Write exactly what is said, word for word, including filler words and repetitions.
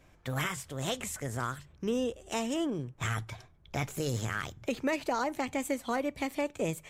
Du hast du Hex gesagt? Nee, er hing. Ja, das sehe ich ein. Ich möchte einfach, dass es heute perfekt ist.